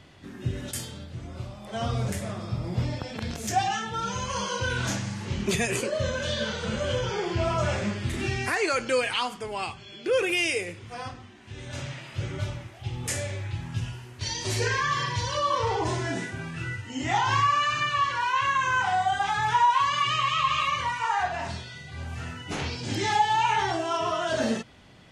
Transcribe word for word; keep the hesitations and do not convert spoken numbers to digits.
How you gonna do it off the wall? Do it again. Huh? Yeah.